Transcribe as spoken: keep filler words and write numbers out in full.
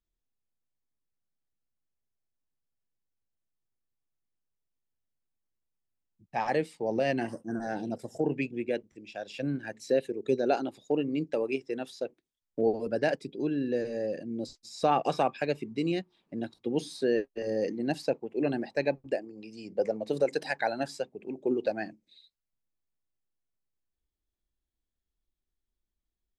انت عارف والله، انا انا انا فخور بيك بجد، مش علشان هتسافر وكده، لا انا فخور ان انت واجهت نفسك وبدأت تقول آه، ان الصعب اصعب حاجة في الدنيا انك تبص آه، لنفسك وتقول انا محتاج أبدأ من جديد، بدل ما تفضل تضحك على نفسك وتقول كله تمام.